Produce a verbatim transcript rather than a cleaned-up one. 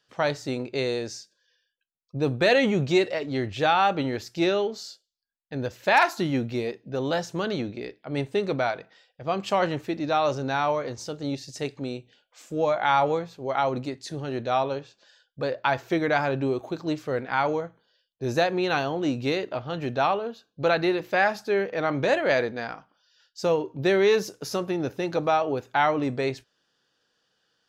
pricing is the better you get at your job and your skills, and the faster you get, the less money you get. I mean, think about it. If I'm charging fifty dollars an hour and something used to take me four hours where I would get two hundred dollars, but I figured out how to do it quickly for an hour, does that mean I only get one hundred dollars? But I did it faster and I'm better at it now. So there is something to think about with hourly based